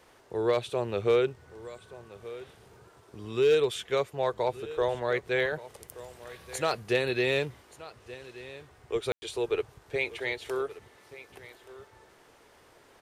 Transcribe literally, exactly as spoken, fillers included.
or rust on the hood. Or rust on the hood. Little scuff mark off the chrome right there. It's not dented in. It's not dented in. Looks like just a little bit of paint transfer. Paint transfer.